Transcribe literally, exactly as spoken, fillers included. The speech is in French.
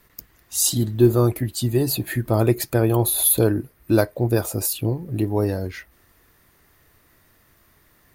S'il devint cultivé, ce fut par l'expérience seule, la conversation, les voyages.